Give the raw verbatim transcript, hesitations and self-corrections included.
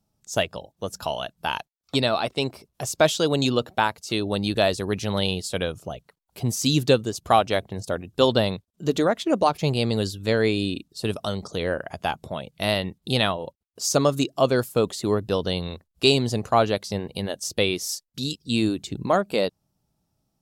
cycle, let's call it that. You know, I think especially when you look back to when you guys originally sort of like conceived of this project and started building, the direction of blockchain gaming was very sort of unclear at that point. And, you know, some of the other folks who were building games and projects in, in that space beat you to market.